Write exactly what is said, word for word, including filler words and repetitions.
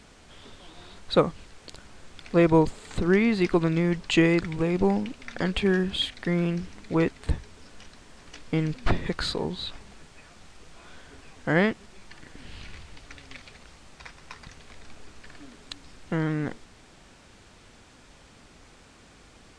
So, label three is equal to new J label, enter screen width in pixels. Alright. And